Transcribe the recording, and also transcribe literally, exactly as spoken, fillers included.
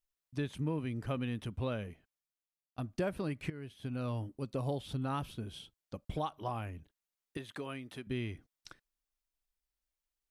this movie coming into play. I'm definitely curious to know what the whole synopsis, the plot line, is going to be.